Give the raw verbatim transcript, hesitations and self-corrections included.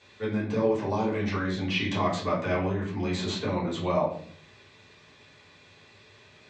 and then dealt with a lot of injuries, and she talks about that. We'll hear from Lisa Stone as well.